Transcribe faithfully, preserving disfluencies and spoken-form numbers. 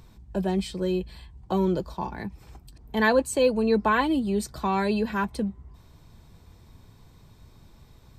eventually own the car. And I would say when you're buying a used car, you have to